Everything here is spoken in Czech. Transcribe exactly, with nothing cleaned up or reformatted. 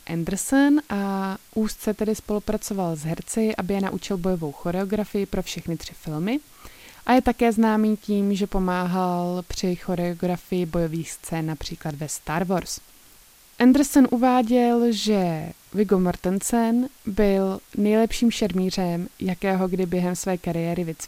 Anderson a úzce tedy spolupracoval s herci, aby je naučil bojovou choreografii pro všechny tři filmy a je také známý tím, že pomáhal při choreografii bojových scén například ve Star Wars. Anderson uváděl, že Viggo Mortensen byl nejlepším šermířem, jakého kdy během své kariéry vycvičil.